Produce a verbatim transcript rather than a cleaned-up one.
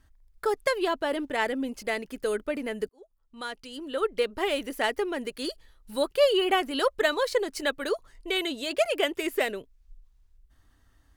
కొత్త వ్యాపారం ప్రారంభించడానికి తోడ్పడినందుకు మా టీంలో డెబ్బై ఐదు శాతం మందికి ఒకే ఏడాదిలో ప్రమోషన్ వచ్చినప్పుడు నేను ఎగిరి గంతేసాను.